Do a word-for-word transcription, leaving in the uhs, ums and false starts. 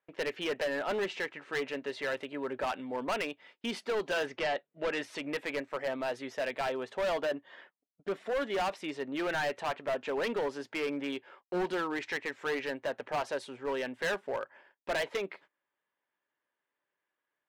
that if he had been an unrestricted free agent this year, I think he would have gotten more money. He still does get what is significant for him, as you said, a guy who has toiled. And before the offseason, you and I had talked about Joe Ingles as being the older restricted free agent that the process was really unfair for. But I think